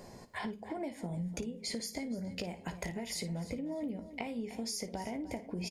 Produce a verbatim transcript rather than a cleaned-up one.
Alcune fonti sostengono che, attraverso il matrimonio, egli fosse parente acquisito